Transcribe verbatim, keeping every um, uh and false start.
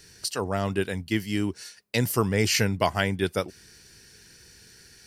around it and give you information behind it that